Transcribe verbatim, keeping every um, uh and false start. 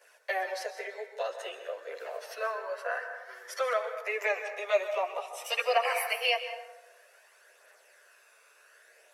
Eh, och sätter ihop allting och vill ha flow och så här. Stora hopp, det är väldigt, det är väldigt blandat. Så det är både hastighet